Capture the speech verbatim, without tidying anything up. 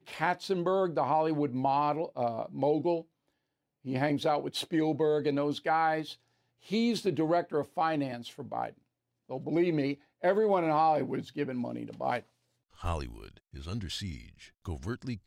Katzenberg, the Hollywood model, uh, mogul. He hangs out with Spielberg and those guys. He's the director of finance for Biden. So believe me, everyone in Hollywood is giving money to Biden. Hollywood is under siege, covertly